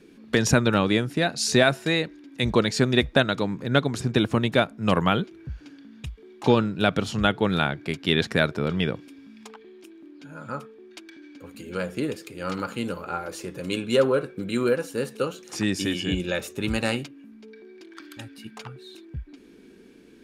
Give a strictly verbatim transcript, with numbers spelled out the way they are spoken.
pensando en una audiencia, se hace en conexión directa, en una, en una conversación telefónica normal con la persona con la que quieres quedarte dormido. Ajá. Porque iba a decir, es que yo me imagino a siete mil viewer, viewers de estos sí, sí, y, sí. y la streamer ahí. Hola, chicos.